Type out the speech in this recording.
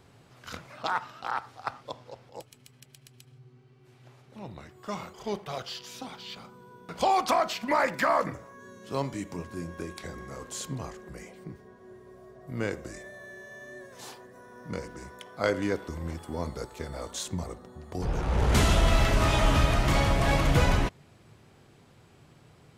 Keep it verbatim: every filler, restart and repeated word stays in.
Oh my God, who touched Sasha? Who touched my gun? Some people think they can outsmart me. Maybe. Maybe. I've yet to meet one that can outsmart Bullet.